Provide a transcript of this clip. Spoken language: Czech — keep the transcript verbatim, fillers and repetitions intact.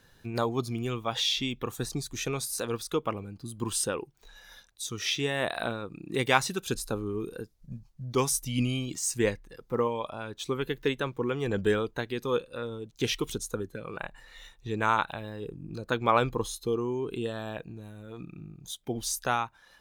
na úvod zmínil vaši profesní zkušenost z Evropského parlamentu, z Bruselu, což je, jak já si to představuju, dost jiný svět. Pro člověka, který tam podle mě nebyl, tak je to těžko představitelné, že na, na tak malém prostoru je spousta